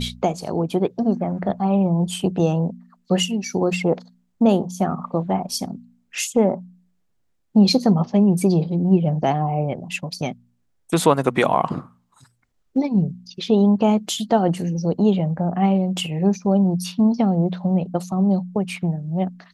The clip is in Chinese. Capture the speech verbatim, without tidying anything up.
是带起来。我觉得 E 人跟 I 人的区别，不是说是内向和外向，是你是怎么分你自己是 E 人跟 I 人的？首先，就做那个表啊。那你其实应该知道，就是说 E 人跟 I 人，只是说你倾向于从哪个方面获取能量。